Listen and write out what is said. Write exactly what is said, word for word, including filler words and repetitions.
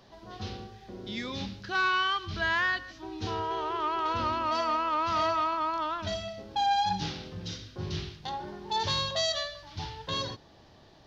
you come back for more.